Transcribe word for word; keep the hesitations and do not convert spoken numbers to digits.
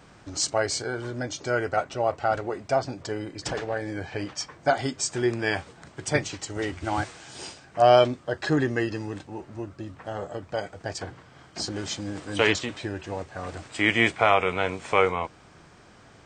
Space, as I mentioned earlier about dry powder, what it doesn't do is take away any of the heat. That heat's still in there, potentially to reignite. Um, a cooling medium would would be uh, a, be a better solution than so just pure dry powder. So you'd use powder and then foam up?